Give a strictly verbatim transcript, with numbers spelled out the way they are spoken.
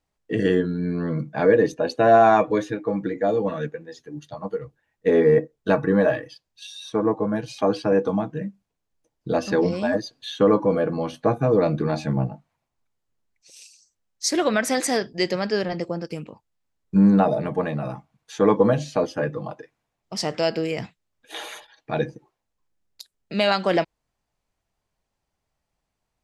Eh, a ver, esta, esta puede ser complicado, bueno, depende si te gusta o no, pero eh, la primera es solo comer salsa de tomate, la Ok. segunda es solo comer mostaza durante una semana. ¿Solo comer salsa de tomate durante cuánto tiempo? Nada, no pone nada. Solo comer salsa de tomate, O sea, toda tu vida. parece. Me van con la